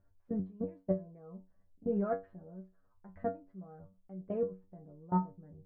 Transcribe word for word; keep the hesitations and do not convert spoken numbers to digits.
Some juniors said we know New York fellows are coming tomorrow, and they will spend a lot of money.